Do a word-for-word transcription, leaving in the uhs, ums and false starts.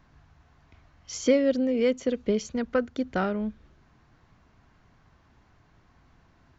северный ветер песня под гитару